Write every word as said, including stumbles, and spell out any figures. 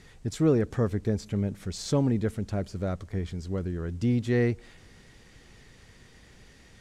It's really a perfect instrument for so many different types of applications, whether you're a D J,